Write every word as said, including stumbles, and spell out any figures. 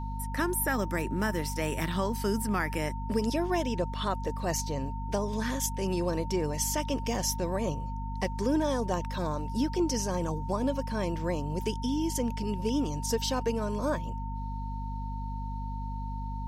Come celebrate Mother's Day at Whole Foods Market. When you're ready to pop the question, the last thing you want to do is second-guess the ring. At Blue Nile dot com, you can design a one-of-a-kind ring with the ease and convenience of shopping online.